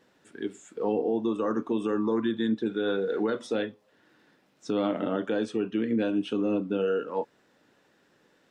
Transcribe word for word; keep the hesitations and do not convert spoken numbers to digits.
if all, all those articles are loaded into the website. So our, our guys who are doing that, inshaAllah, they're all